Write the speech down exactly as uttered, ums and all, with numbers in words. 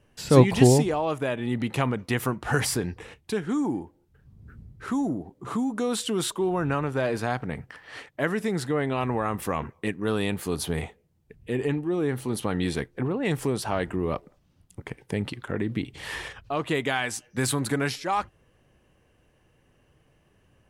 So, so you cool. just see all of that and you become a different person. To who? Who? Who goes to a school where none of that is happening? Everything's going on where I'm from. It really influenced me. It, it really influenced my music. It really influenced how I grew up. Okay, thank you, Cardi B. Okay, guys, this one's going to shock